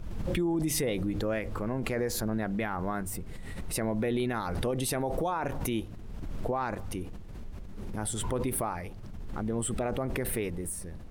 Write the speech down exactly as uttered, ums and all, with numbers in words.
più di seguito, ecco, non che adesso non ne abbiamo, anzi siamo belli in alto. Oggi siamo quarti, quarti ah, su Spotify, abbiamo superato anche Fedez,